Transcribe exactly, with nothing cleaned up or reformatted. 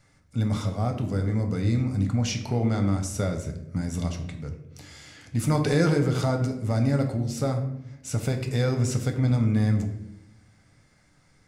למחרת ובימים הבאים אני כמו שיקור מהמעשה הזה, מהעזרה שהוא קיבל. לפנות ערב אחד ואני על הקורסה, ספק ער וספק מנמנם.